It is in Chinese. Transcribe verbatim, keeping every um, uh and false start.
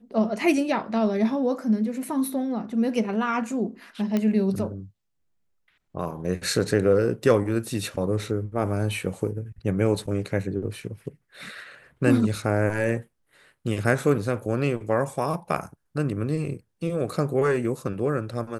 呃，它已经咬到了，然后我可能就是放松了，就没有给它拉住，然后它就溜走。嗯，啊，没事，这个钓鱼的技巧都是慢慢学会的，也没有从一开始就学会。那你还，你还说你在国内玩滑板，那你们那，因为我看国外有很多人，他们